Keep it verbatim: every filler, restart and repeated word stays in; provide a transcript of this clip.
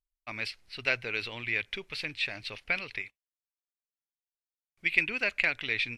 promise so that there is only a two percent chance of penalty. We can do that calculation